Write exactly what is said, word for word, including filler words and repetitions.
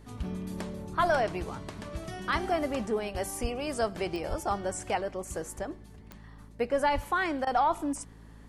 Hello everyone. I'm going to be doing a series of videos on the skeletal system because I find that often